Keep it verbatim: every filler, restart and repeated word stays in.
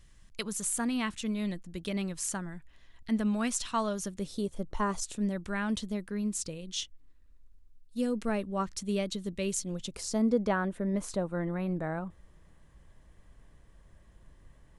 It was a sunny afternoon at the beginning of summer, and the moist hollows of the heath had passed from their brown to their green stage. Yo Bright walked to the edge of the basin which extended down from Mistover and Rainbarrow.